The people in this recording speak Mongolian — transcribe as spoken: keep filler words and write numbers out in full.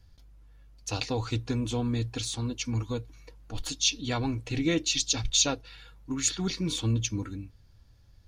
Залуу хэдэн зуун метр сунаж мөргөөд буцаж яван тэргээ чирч авчираад үргэлжлүүлэн сунаж мөргөнө.